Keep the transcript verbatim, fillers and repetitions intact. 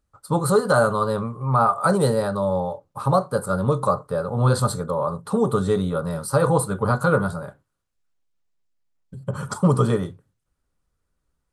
僕、それで言ったら、あのね、まあ、アニメで、あの、ハマったやつがね、もう一個あって、あの思い出しましたけど、あの、トムとジェリーはね、再放送でごひゃっかいぐらい見ましたね。トムとジェリー。